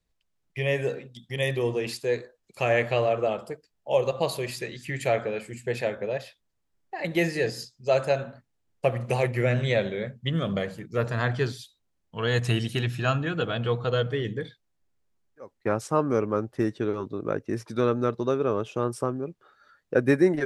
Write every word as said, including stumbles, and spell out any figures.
Güneydo Güneydoğu'da işte K Y K'larda artık. Orada paso işte iki üç arkadaş, üç beş arkadaş. Yani gezeceğiz. Zaten tabii daha güvenli yerleri. Bilmiyorum, belki zaten herkes oraya tehlikeli falan diyor da bence o kadar değildir. Yok ya, sanmıyorum ben tehlikeli olduğunu. Belki eski dönemlerde olabilir ama şu an sanmıyorum. Ya dediğin gibi